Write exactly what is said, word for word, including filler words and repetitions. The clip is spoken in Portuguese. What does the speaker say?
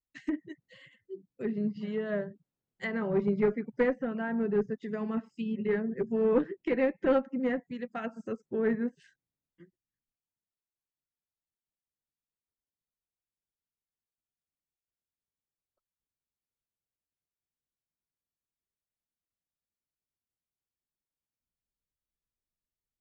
Hoje em dia. É, não, hoje em dia eu fico pensando, ai meu Deus, se eu tiver uma filha, eu vou querer tanto que minha filha faça essas coisas.